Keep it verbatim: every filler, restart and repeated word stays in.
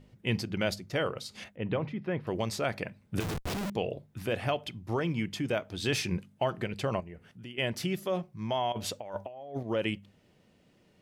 into domestic terrorists. And don't you think for one second that the people that helped bring you to that position aren't going to turn on you. The Antifa mobs are already